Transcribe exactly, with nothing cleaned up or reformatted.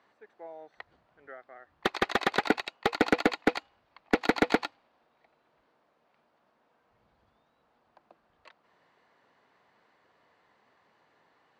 Six balls and dry fire.